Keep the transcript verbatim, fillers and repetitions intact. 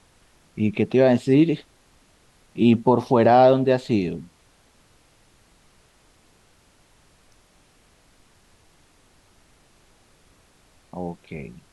¿Y qué te iba a decir? ¿Y por fuera dónde has ido? Ok.